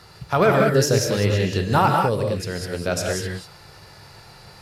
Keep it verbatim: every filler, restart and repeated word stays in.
However, this explanation did not fill the concerns of investors,